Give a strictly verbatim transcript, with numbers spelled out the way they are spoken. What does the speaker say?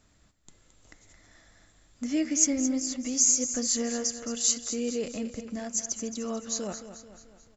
двигатель митсубиси паджеро спорт четыре эм пятнадцать видеообзор